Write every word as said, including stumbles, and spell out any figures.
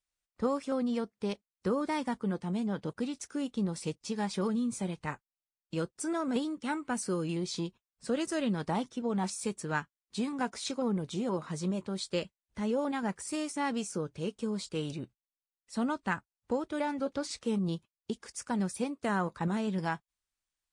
投票によって同大学のための独立区域の設置が承認された。よっつのメインキャンパスを有し、それぞれの大規模な施設は準学士号の授与をはじめとして多様な学生サービスを提供している。その他、ポートランド都市圏にいくつかのセンターを構えるが、